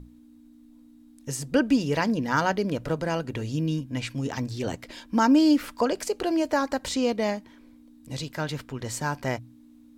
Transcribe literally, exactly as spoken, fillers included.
Z blbý ranní nálady mě probral kdo jiný než můj andílek. Mami, v kolik si pro mě táta přijede? Říkal, že v půl desáté.